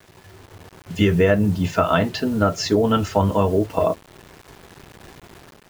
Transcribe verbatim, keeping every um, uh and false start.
Wir werden die Vereinten Nationen von Europa.